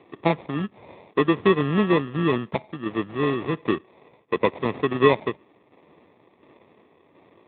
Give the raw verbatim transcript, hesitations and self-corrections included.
pensée est d'offrir une nouvelle vie à une partie des objets jetés. Cette action solidaire fait